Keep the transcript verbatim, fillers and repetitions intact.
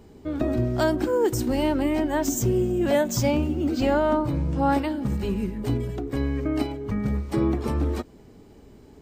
A good swim in the sea will change your point of view.